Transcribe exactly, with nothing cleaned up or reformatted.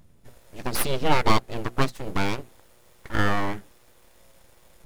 You can see here that in the question bank, uh,